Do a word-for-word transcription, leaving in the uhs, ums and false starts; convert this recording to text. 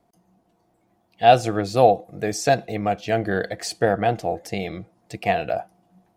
As a result, they sent a much younger "experimental" team to Canada.